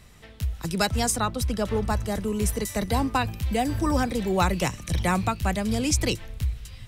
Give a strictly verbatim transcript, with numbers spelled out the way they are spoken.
Akibatnya seratus tiga puluh empat gardu listrik terdampak dan puluhan ribu warga terdampak padamnya listrik.